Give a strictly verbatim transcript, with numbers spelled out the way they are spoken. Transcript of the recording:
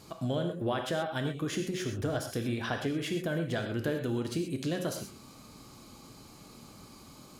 मन, वाचा आनी कशी ती शुध्द आसतली हाचे विशीं तांणी जागृताय दवरची इतलेंच आसलें.